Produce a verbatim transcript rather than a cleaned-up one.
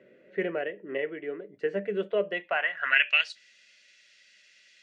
फिर हमारे नए वीडियो में। जैसा कि दोस्तों आप देख पा रहे हैं हमारे पास